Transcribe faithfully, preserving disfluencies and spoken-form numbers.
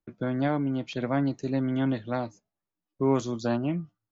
"Wypełniało mnie nieprzerwanie tyle minionych lat... Było złudzeniem?"